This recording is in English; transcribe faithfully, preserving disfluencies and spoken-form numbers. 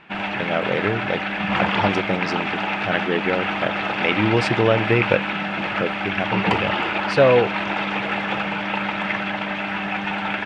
coming out later. Like, tons of things in the kind of graveyard that maybe we'll see the light of day, but hopefully happen later. So